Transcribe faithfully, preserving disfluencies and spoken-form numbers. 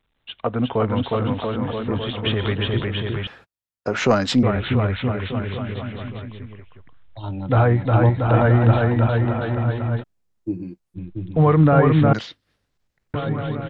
adını koymamış, koymamış, koymamış, koymamış, hiçbir şey belirtmiyor. Tabii şu an için gerek, şu an için gerek. Daha iyi, daha iyi, daha iyi, daha iyi, daha iyi, daha iyi. Umarım daha iyisindir.